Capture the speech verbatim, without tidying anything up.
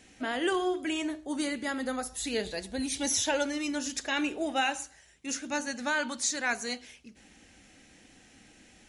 Ma Lublin, uwielbiamy do was przyjeżdżać. Byliśmy z szalonymi nożyczkami u was już chyba ze dwa albo trzy razy. I